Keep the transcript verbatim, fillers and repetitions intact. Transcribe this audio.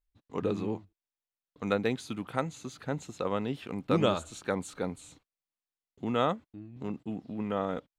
oder so. Mhm. Und dann denkst du, du kannst es, kannst es aber nicht und dann Una. ist es ganz, ganz... Una? Mhm. Un, U, Una,